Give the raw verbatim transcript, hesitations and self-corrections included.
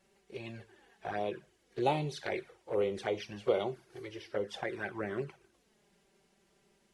in uh, landscape orientation as well. Let me just rotate that round.